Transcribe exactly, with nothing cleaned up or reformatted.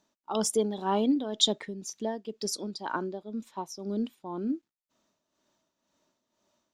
Aus den Reihen deutscher Künstler gibt es unter anderem Fassungen von